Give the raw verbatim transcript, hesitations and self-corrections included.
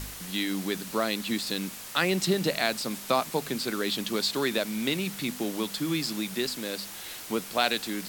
view with Brian Houston, I intend to add some thoughtful consideration to a story that many people will too easily dismiss with platitudes